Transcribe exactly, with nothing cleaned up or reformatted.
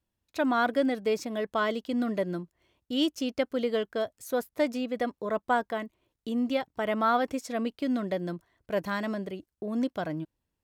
മാർഗനിർദേശങ്ങൾ പാലിക്കുന്നുണ്ടെന്നും ഈ ചീറ്റപ്പുലികൾക്ക് സ്വസ്ഥജീവിതം ഉറപ്പാക്കാൻ ഇന്ത്യ പരമാവധി ശ്രമിക്കുന്നുണ്ടെന്നും പ്രധാനമന്ത്രി ഊന്നിപ്പറഞ്ഞു.